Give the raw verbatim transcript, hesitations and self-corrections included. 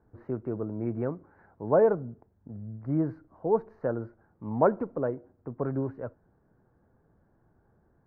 suitable medium where these host cells multiply to produce a